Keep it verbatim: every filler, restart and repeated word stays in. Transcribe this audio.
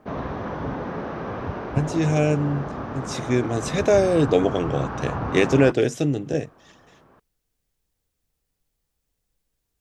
한지 한 지금 한 세 달 넘어간 것 같아. 예전에도 했었는데